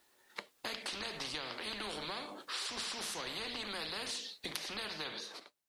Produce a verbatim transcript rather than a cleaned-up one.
Akken ad geɣ iluɣma ccucufeɣ yal imalas deg tnerdabt.